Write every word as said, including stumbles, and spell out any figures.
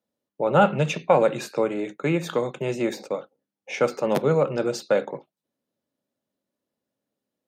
Вона не чіпала історії Київського князівства, що становило небезпеку